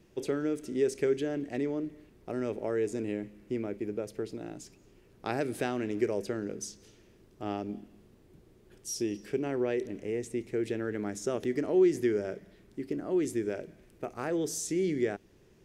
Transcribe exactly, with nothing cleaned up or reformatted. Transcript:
Alternative to E S Cogen? Anyone? I don't know if Ari is in here. He might be the best person to ask. I haven't found any good alternatives. Um, let's see, couldn't I write an A S D code generator myself? You can always do that. You can always do that. But I will see you guys